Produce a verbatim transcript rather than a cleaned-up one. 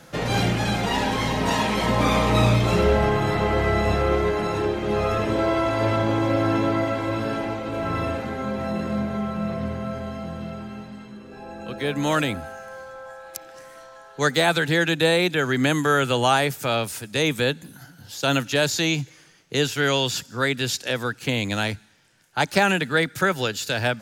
Well, good morning. We're gathered here today to remember the life of David, son of Jesse, Israel's greatest ever king. And I, I count it a great privilege to have